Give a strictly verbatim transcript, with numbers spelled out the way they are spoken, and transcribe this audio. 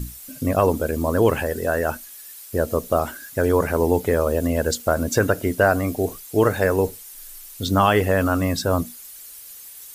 niin alun perin mä olin urheilija ja, ja tota, kävin urheilulukioon ja niin edespäin. Et sen takia tämä niinku urheilu aiheena, niin se on